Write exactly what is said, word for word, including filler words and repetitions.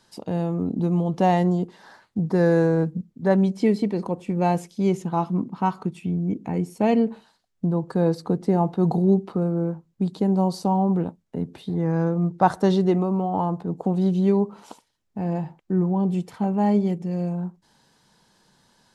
euh, de montagne, de, d'amitié aussi, parce que quand tu vas skier, c'est rare, rare que tu y ailles seul. Donc, euh, ce côté un peu groupe, euh, week-end ensemble, et puis euh, partager des moments un peu conviviaux, euh, loin du travail et de,